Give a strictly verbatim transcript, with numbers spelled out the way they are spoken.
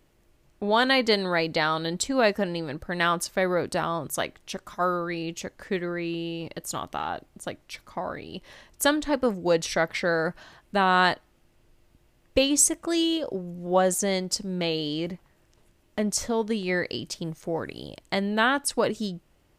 one I didn't write down, and two I couldn't even pronounce. If I wrote down, it's like chakari, charcuterie. It's not that. It's like chakari. It's some type of wood structure that basically wasn't made until the year eighteen forty. And that's what he